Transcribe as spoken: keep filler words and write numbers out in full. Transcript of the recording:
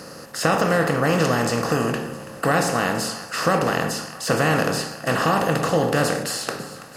South American rangelands include grasslands, shrublands, savannas, and hot and cold deserts.